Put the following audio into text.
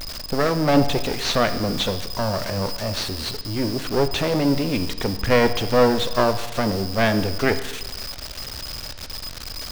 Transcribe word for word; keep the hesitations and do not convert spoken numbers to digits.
The romantic excitements of R L S's youth were tame indeed compared to those of Fanny van der Grift.